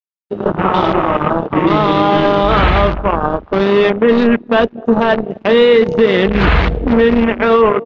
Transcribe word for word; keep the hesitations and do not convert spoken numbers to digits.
فاطم الفتها الحزن من عود